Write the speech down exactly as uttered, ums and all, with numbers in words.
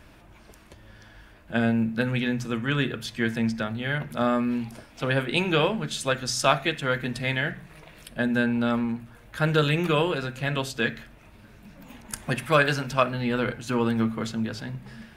And then we get into the really obscure things down here. Um, so we have Ingo, which is like a socket or a container. And then um, Kandalingo is a candlestick, which probably isn't taught in any other Zorolingo course, I'm guessing.